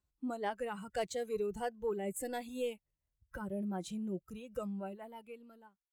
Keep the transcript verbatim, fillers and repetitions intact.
मला ग्राहकाच्या विरोधात बोलायचं नाहीये, कारण माझी नोकरी गमवायला लागेल मला.